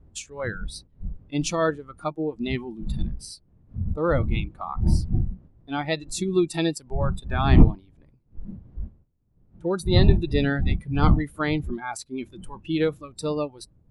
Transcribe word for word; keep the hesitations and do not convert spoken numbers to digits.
destroyers, in charge of a couple of naval lieutenants, thorough gamecocks, and I had the two lieutenants aboard to dine one evening. Towards the end of the dinner, they could not refrain from asking if the torpedo flotilla was